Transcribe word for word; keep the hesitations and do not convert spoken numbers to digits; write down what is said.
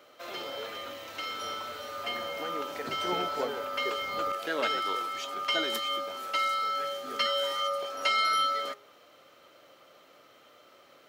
Te var ya o düştü. Kale düştü de.